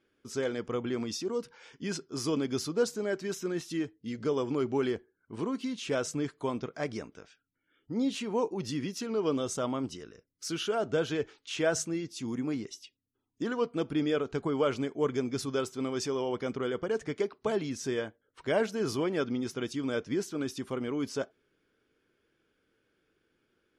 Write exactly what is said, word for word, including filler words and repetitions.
социальной проблемы сирот из зоны государственной ответственности и головной боли в руки частных контрагентов. Ничего удивительного на самом деле. В США даже частные тюрьмы есть. Или вот, например, такой важный орган государственного силового контроля порядка, как полиция. В каждой зоне административной ответственности формируется